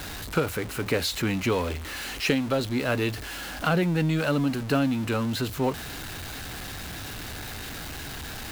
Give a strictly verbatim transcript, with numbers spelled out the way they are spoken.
perfect for guests to enjoy. Shane Busby added, adding the new element of dining domes has brought